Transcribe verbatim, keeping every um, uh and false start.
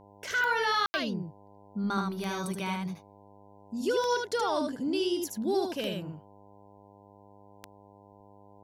Caroline! Mum yelled again. Your dog needs walking.